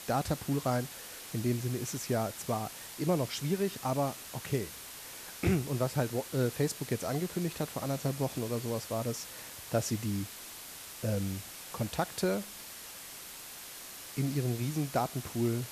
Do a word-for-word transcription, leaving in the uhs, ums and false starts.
Datapool rein. In dem Sinne ist es ja zwar immer noch schwierig, aber okay. Und was halt äh, Facebook jetzt angekündigt hat vor anderthalb Wochen oder sowas war das, dass sie die ähm, Kontakte in ihren riesen Datenpool